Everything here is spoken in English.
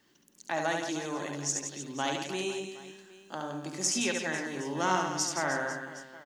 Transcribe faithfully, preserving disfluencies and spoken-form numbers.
I like you, and he's like, you like me? Um, because he apparently loves her.